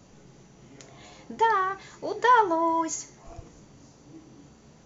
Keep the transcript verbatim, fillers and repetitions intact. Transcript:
Да, удалось!